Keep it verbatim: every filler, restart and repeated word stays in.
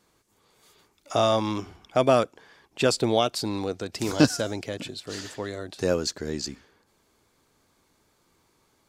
Um, how about Justin Watson with a team high seven catches for eighty-four yards? That was crazy.